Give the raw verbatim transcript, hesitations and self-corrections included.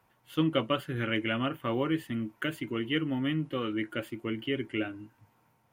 Son capaces de reclamar favores en casi cualquier momento de casi cualquier clan.